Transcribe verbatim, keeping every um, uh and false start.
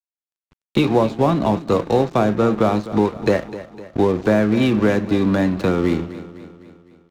It was one of the old fiberglass boats that were very rudimentary.